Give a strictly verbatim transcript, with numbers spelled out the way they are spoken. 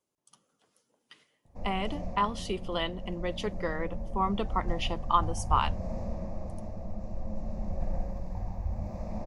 Ed, Al Schieffelin, and Richard Gerd formed a partnership on the spot.